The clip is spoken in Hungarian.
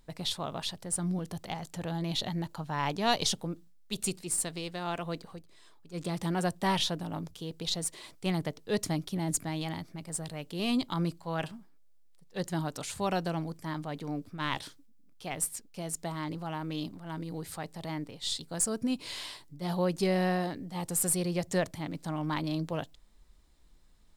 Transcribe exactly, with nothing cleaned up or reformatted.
érdekes olvasat, ez a múltat eltörölni, és ennek a vágya, és akkor picit visszavéve arra, hogy, hogy, hogy egyáltalán az a társadalomkép, és ez tényleg, tehát ötvenkilencben jelent meg ez a regény, amikor ötvenhatos forradalom után vagyunk, már kezd, kezd beállni valami, valami újfajta rend és igazodni, de hogy de hát azt azért így a történelmi tanulmányainkból